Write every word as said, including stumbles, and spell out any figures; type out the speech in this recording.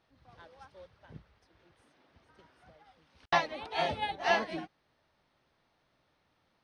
have restored back to its state station.